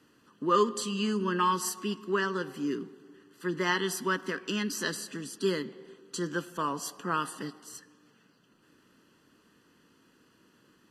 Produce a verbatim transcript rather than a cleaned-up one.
Woe to you when all speak well of you, for that is what their ancestors did to the false prophets.